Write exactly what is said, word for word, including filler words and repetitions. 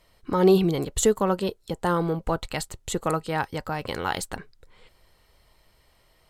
Mä oon ihminen ja psykologi, ja tää on mun podcast Psykologia ja kaikenlaista.